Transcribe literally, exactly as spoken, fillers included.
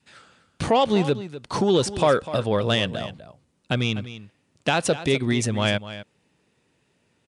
Probably, Probably the, the coolest, coolest part, part of Orlando. Orlando. I mean, I mean that's, that's a big, a big reason, reason why I'm...